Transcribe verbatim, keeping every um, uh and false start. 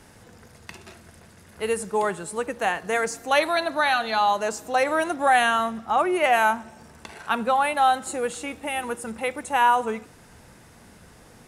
It is gorgeous. Look at that. There is flavor in the brown, y'all. There's flavor in the brown. Oh, yeah. I'm going on to a sheet pan with some paper towels. Or you